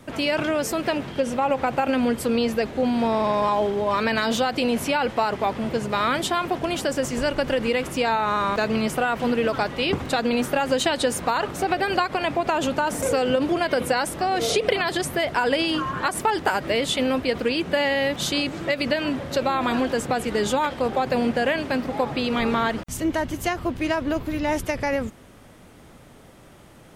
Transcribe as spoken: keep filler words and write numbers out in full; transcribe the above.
Ieri suntem câțiva locatari nemulțumiți de cum au amenajat inițial parcul acum câțiva ani și am făcut niște sesizări către Direcția de Administrare a Fondului Locativ, ce administrează și acest parc, să vedem dacă ne pot ajuta să-l îmbunătățească și prin aceste alei asfaltate și nu pietruite și, evident, ceva mai multe spații de joacă, poate un teren pentru copii mai mari. Sunt atâția copii la blocurile astea care